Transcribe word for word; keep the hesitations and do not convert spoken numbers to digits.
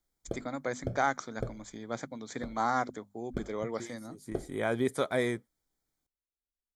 plástico, ¿no? Parecen cápsulas, como si vas a conducir en Marte o Júpiter o algo así, Sí, sí, ¿no? sí, sí. ¿Has visto? Hay